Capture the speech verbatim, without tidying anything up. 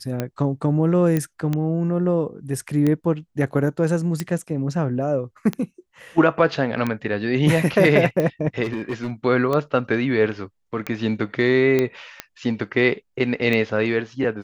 O sea, ¿cómo, cómo lo es, cómo uno lo describe por, de acuerdo a todas esas músicas que hemos hablado? Pura pachanga, no mentira, yo diría que es, es un pueblo bastante diverso, porque siento que, siento que en, en esa diversidad